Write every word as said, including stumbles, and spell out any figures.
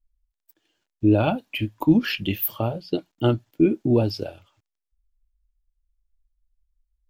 Là tu couches des phrases un peu au hasard.